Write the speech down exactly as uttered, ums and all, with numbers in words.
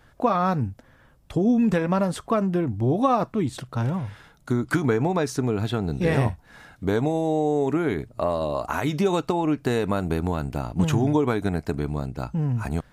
습관, 도움될 만한 습관들 뭐가 또 있을까요? 그, 그 메모 말씀을 하셨는데요. 예. 메모를, 어, 아이디어가 떠오를 때만 메모한다. 뭐 음. 좋은 걸 발견할 때 메모한다. 음. 아니요.